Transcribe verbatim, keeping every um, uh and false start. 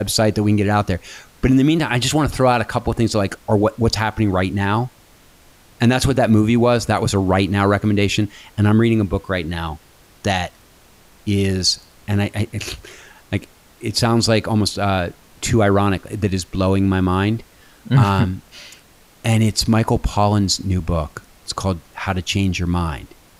website that we can get it out there. But in the meantime, I just want to throw out a couple of things like, or what, what's happening right now. And that's what that movie was. That was a right now recommendation. And I'm reading a book right now that is, and I, I it, like, it sounds like almost uh, too ironic, that is blowing my mind. Um, and it's Michael Pollan's new book. It's called How to Change Your Mind.